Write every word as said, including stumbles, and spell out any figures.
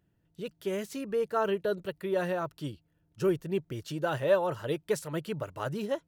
ये कैसी बेकार रिटर्न प्रक्रिया है आपकी, जो इतनी पेचीदा है और हर एक के समय की बर्बादी है?